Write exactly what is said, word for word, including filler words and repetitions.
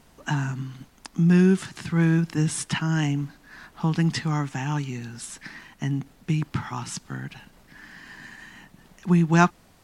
um, move through this time holding to our values and be prospered. We welcome